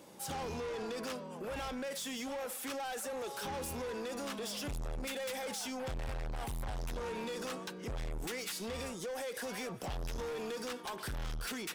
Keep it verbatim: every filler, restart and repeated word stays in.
Talk, little nigga. When I met you, you were felines in Lacoste, little nigga. The streets with me, they hate you when they my fault, little nigga. You ain't rich, nigga. Your head could get bopped, little nigga. I'm concrete.